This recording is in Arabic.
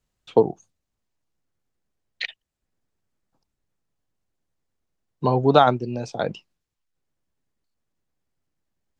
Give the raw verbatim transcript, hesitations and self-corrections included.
حروف. موجودة عند الناس عادي.